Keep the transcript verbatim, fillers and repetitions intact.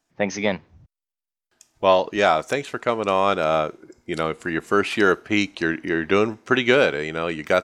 Thanks again. Well, yeah, thanks for coming on. Uh, you know, for your first year of Peak, you're you're doing pretty good. You know, you got